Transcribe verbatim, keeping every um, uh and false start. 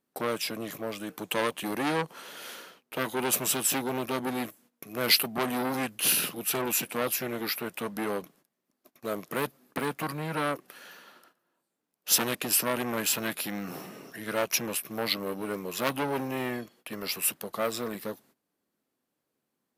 koja će od njih možda i putovati u Rio, tako da smo sad sigurno dobili nešto bolji uvid u celu situaciju nego što je to bio pre, pre turnira. Sa nekim stvarima i sa nekim igračima možemo da budemo zadovoljni time što su pokazali kako